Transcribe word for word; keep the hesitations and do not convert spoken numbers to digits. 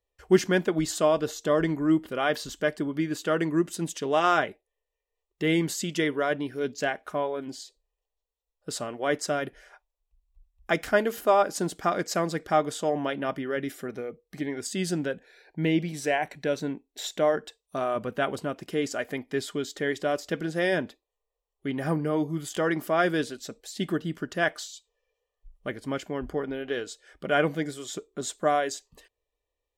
which meant that we saw the starting group that I've suspected would be the starting group since July. Dame, C J Rodney Hood, Zach Collins, Hassan Whiteside. I kind of thought, since Pau, it sounds like Pau Gasol might not be ready for the beginning of the season, that maybe Zach doesn't start, uh, but that was not the case. I think this was Terry Stotts' tip in his hand. We now know who the starting five is. It's a secret he protects, like it's much more important than it is. But I don't think this was a surprise.